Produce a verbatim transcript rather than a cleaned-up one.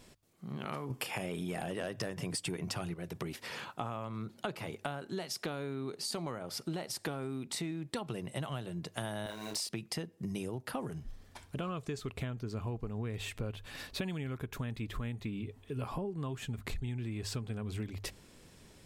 Okay, yeah, I don't think Stuart entirely read the brief. Um, okay, uh, let's go somewhere else. Let's go to Dublin in Ireland and speak to Neil Curran. I don't know if this would count as a hope and a wish, but certainly when you look at twenty twenty, the whole notion of community is something that was really... T-